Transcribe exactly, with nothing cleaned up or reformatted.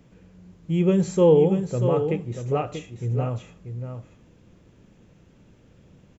Even so, Even the so, market is the large market is enough. enough.